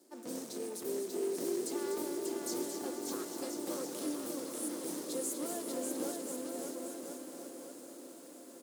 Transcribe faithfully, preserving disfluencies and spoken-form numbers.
Just look, just look.